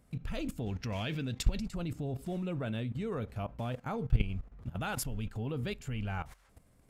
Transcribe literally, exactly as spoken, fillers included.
A paid-for drive in the twenty twenty-four Formula Renault Euro Cup by Alpine. Now that's what we call a victory lap.